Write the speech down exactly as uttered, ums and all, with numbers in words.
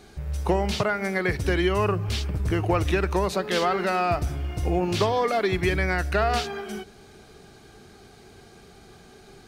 Compran en el exterior que cualquier cosa que valga un dólar y vienen acá